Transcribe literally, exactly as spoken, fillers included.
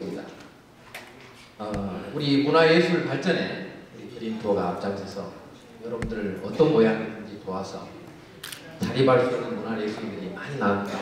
어, 우리 문화예술 발전에 우리 드림투어가 앞장서서 여러분들을 어떤 모양인지 도와서 자립할 수 있는 문화예술인들이 많이 나옵니다.